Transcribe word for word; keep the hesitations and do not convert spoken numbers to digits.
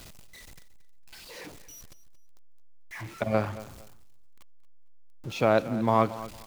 آه. مش عارف، ما